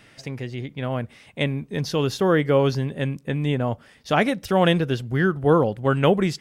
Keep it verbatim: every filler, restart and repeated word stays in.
because you you know and and and so the story goes and and and you know so I get thrown into this weird world where nobody's